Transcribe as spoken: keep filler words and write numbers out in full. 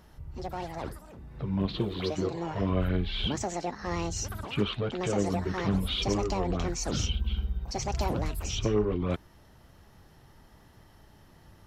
and your body relax. The muscles of your eyes. Muscles of your eyes. Just let go and become so relaxed. Just let go and relax. So relaxed.